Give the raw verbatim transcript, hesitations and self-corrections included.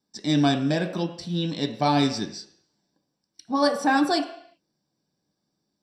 and my medical team advises. Well, it sounds like